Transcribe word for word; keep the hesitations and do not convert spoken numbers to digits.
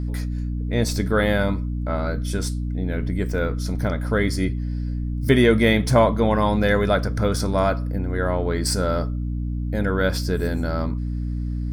Instagram, uh, just, you know, to get the, some kind of crazy video game talk going on there. We like to post a lot, and we are always uh, interested in um,